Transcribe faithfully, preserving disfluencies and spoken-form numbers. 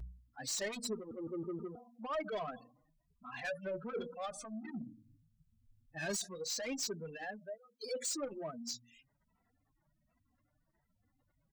I say to the Lord, my God, I have no good apart from you. As for the saints in the land, they are the excellent ones.